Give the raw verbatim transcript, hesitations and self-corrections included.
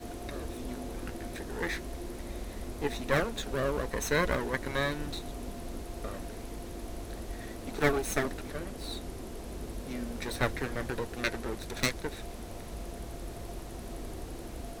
in the new configuration. If you don't, well, like I said, I recommend um, you could always sell the components. You just have to remember that the motherboard's defective.